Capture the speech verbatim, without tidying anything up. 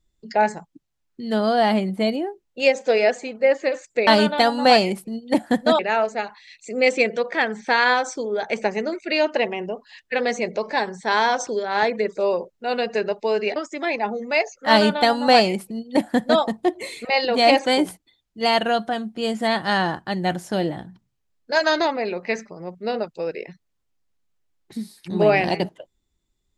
mi casa. No, ¿das en serio? Y estoy así desesperada. Ahí No, no, está no, no, un no, mes. No, era, o sea, sí me siento cansada, sudada, está haciendo un frío tremendo, pero me siento cansada, sudada y de todo. No, no, entonces no podría. ¿No te imaginas un mes? No, Ahí no, no, está no, un no, María. mes. No. No, me Ya enloquezco. después la ropa empieza a andar sola. No, no, no, me enloquezco. No, no, no podría. Bueno, Bueno, ahora